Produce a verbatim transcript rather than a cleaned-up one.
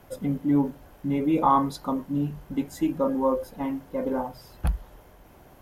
Others include Navy Arms Company, Dixie Gun Works, and Cabela's.